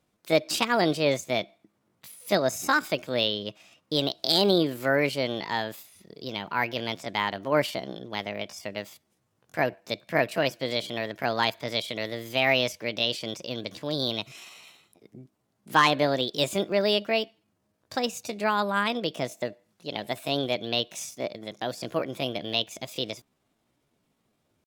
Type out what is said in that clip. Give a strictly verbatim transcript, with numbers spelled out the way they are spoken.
the challenge is that philosophically, in any version of, you know, arguments about abortion, whether it's sort of pro the pro-choice position or the pro-life position or the various gradations in between, viability isn't really a great place to draw a line, because the, you know, the thing that makes, the, the most important thing that makes a fetus